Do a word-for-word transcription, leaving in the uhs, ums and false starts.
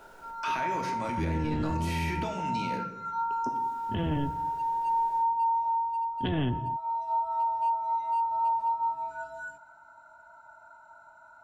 还有什么原因能驱动你？嗯嗯。